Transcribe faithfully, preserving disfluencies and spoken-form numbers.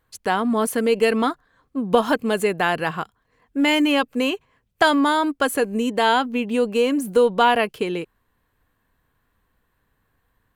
گزشتہ موسم گرما بہت مزے دار رہا۔ میں نے اپنے تمام پسندیدہ ویڈیو گیمز دوبارہ کھیلے۔